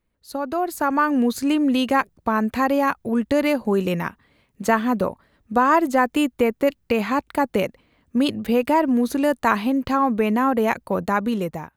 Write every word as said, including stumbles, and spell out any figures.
ᱥᱚᱫᱚᱨ ᱥᱟᱢᱟᱝ ᱢᱩᱥᱞᱤᱢ ᱞᱤᱜᱽ ᱟᱜ ᱯᱟᱱᱛᱷᱟ ᱨᱮᱭᱟᱜ ᱩᱞᱴᱟᱹᱨᱮ ᱦᱳᱭ ᱞᱮᱱᱟ, ᱡᱟᱦᱟᱸ ᱫᱚ ᱵᱟᱨ ᱡᱟᱹᱛᱤ ᱛᱮᱛᱮᱫ ᱴᱮᱦᱟᱴ ᱠᱟᱛᱮᱫ ᱢᱤᱫ ᱵᱷᱮᱜᱟᱨ ᱢᱩᱥᱞᱟᱹ ᱛᱟᱦᱮᱸᱱ ᱴᱷᱟᱣ ᱵᱮᱱᱟᱣ ᱨᱮᱭᱟᱜ ᱠᱚ ᱫᱟᱹᱵᱤ ᱞᱮᱫᱟ ᱾